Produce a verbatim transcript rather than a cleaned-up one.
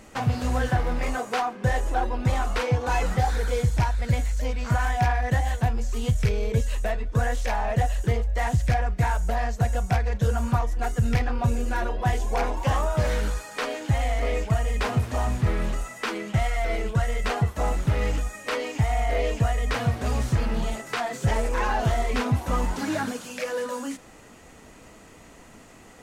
I mean, you will love me, no walk back, club with me, I'm big like double this. Hopping in cities I ain't heard of. Let me see your titties, baby, put a shirt up. Lift that skirt up, got buns like a burger. Do the most, not the minimum, you not a waste worker. Hey, what it do for free? Hey, what it do for free? Hey, what it do when you see me in the club? Say I love you for free, I make it yellow when we